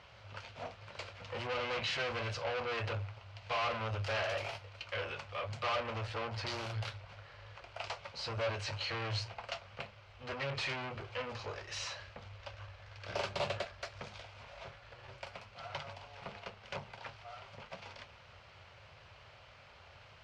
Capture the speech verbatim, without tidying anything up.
And you want to make sure that it's all the way at the bottom of the bag, or the uh, bottom of the film tube, so that it secures the new tube in place.